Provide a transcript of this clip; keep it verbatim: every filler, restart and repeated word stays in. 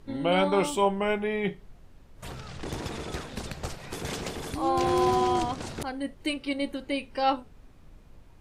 Man, no. There's so many. Oh, I think you need to take cover.